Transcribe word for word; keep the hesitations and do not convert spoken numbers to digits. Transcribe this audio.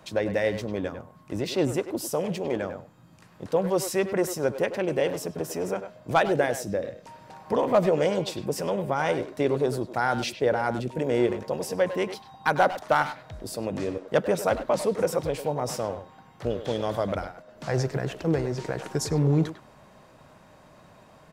da ideia de um milhão. Existe a execução de um milhão. Então você precisa ter aquela ideia e você precisa validar essa ideia. Provavelmente você não vai ter o resultado esperado de primeira, então você vai ter que adaptar o seu modelo. E a Persaco passou por essa transformação com, com o InovaBrá. A EasyCred também, a EasyCred cresceu muito